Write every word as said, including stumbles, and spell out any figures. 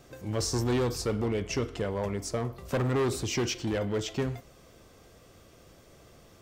Воссоздается более четкий овал лица, формируются щечки-яблочки.